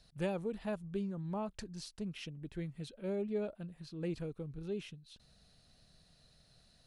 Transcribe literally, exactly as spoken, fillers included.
there would have been a marked distinction between his earlier and his later compositions.